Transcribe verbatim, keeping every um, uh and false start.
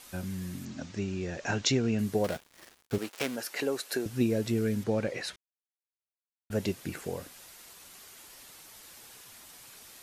um, the uh, Algerian border. So we came as close to the Algerian border as we ever did before.